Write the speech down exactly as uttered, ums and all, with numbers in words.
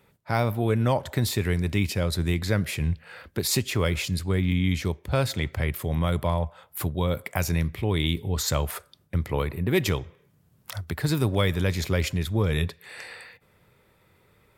However, we're not considering the details of the exemption, but situations where you use your personally paid for mobile for work as an employee or self-employed individual. Because of the way the legislation is worded,